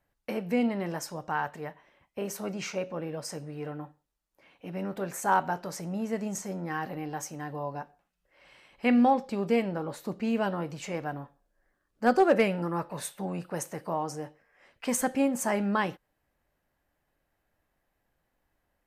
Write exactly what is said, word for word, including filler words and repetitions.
E venne nella sua patria, e i suoi discepoli lo seguirono. E venuto il sabato si mise ad insegnare nella sinagoga. E molti udendolo stupivano e dicevano: da dove vengono a costui queste cose? Che sapienza è mai